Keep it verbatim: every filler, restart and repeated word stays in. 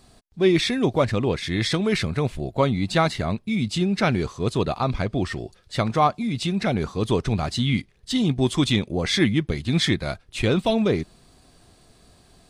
为深入贯彻落实省委省政府关于加强豫京战略合作的安排部署，抢抓豫京战略合作重大机遇，进一步促进我市与北京市的全方位